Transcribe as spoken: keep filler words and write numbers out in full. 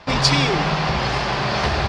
team.